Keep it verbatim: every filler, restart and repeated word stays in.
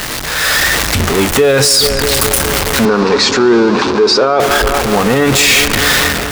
Delete this, and then I'm going to extrude this up one inch,